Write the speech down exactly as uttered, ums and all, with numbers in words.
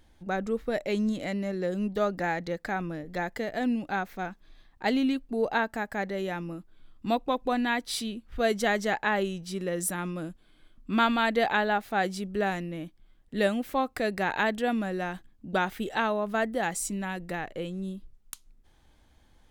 Gbadoƒe enyi ene le ŋdɔ ga ɖeka me gake enu afa, alilikpo akaka ɖe yame, mɔkpɔkpɔ na tsi ƒe dzadza ayi dzi le zã me mama ɖe alafa dzi blaene. Le ŋufɔke ga adre me la, gbafi awɔ va de asi na ga enyi.